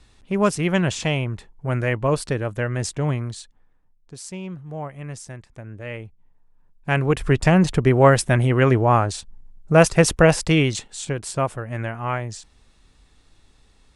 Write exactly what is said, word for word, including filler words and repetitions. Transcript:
He was even ashamed, when they boasted of their misdoings, to seem more innocent than they, and would pretend to be worse than he really was, lest his prestige should suffer in their eyes.